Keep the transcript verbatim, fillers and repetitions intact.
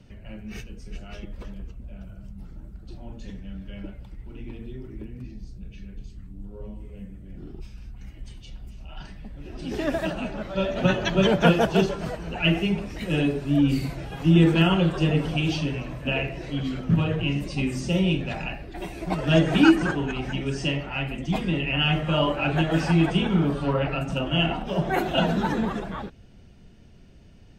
And it's a guy kind of um, taunting him, kind of, what are you going to do? What are you going to do? He's literally just rolling but, but, but, but just, I think uh, the the amount of dedication that he put into saying that led me to believe he was saying, I'm a demon, and I felt I've never seen a demon before until now.